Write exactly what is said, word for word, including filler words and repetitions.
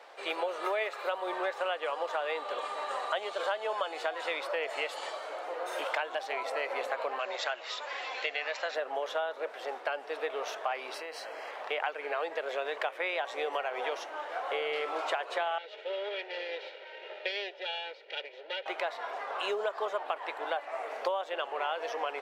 Hicimos nuestra, muy nuestra, la llevamos adentro. Año tras año Manizales se viste de fiesta y Caldas se viste de fiesta con Manizales. Tener a estas hermosas representantes de los países eh, al Reinado Internacional del Café ha sido maravilloso. Eh, muchachas jóvenes, bellas, carismáticas y una cosa particular, todas enamoradas de su manizales.